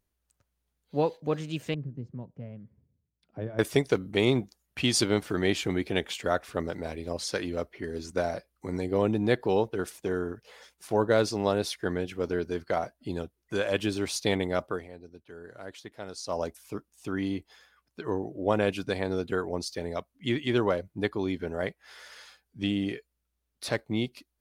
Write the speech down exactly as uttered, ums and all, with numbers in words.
What What did you think of this mock game? I, I think the main piece of information we can extract from it, Maddie, and I'll set you up here, is that when they go into nickel, they're they're four guys in line of scrimmage, whether they've got, you know, the edges are standing up or hand in the dirt. I actually kind of saw like th- three or one edge of the hand in the dirt, one standing up. E- either way, nickel even, right? The technique